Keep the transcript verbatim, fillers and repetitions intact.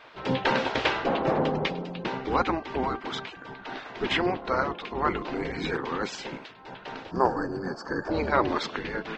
В этом выпуске. Почему тают валютные резервы России? Новая немецкая книга о Москве